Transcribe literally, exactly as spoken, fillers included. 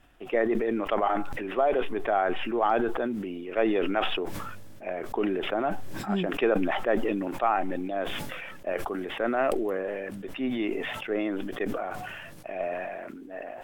حكاية بأنه طبعا الفيروس بتاع الفلو عادة بيغير نفسه كل سنة، عشان كده بنحتاج انه نطعم الناس كل سنة، وبتيجي سترينز بتبقى